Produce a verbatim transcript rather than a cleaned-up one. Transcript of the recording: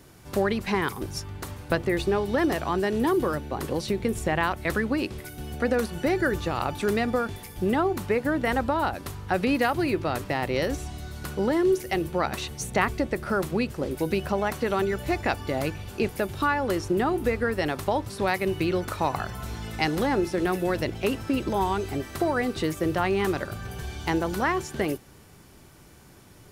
forty pounds. But there's no limit on the number of bundles you can set out every week. For those bigger jobs, remember, no bigger than a bug. A V W bug, that is. Limbs and brush stacked at the curb weekly will be collected on your pickup day if the pile is no bigger than a Volkswagen Beetle car. And limbs are no more than eight feet long and four inches in diameter. And the last thing